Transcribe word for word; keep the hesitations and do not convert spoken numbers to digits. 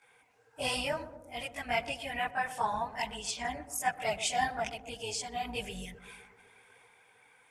A U, arithmetic unit perform addition, subtraction, multiplication and division.